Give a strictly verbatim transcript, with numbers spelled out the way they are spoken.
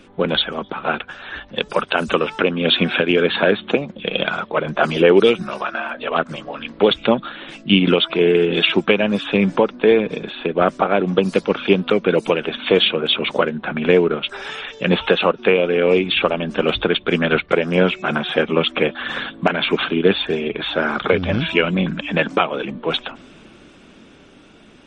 bueno, se va a pagar. Eh, por tanto, los premios inferiores a este, eh, a cuarenta mil euros, no van a llevar ningún impuesto, y los que superan ese importe eh, se va a pagar un veinte por ciento, pero por el exceso de esos cuarenta mil euros. En este sorteo de hoy, solamente los tres primeros premios van a ser los que van a sufrir ese, esa retención uh-huh. en, en el pago del impuesto.